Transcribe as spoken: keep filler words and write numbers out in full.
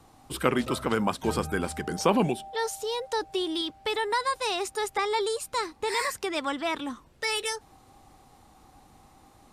Los carritos caben más cosas de las que pensábamos. Lo siento, Tilly, pero nada de esto está en la lista. Tenemos que devolverlo. Pero...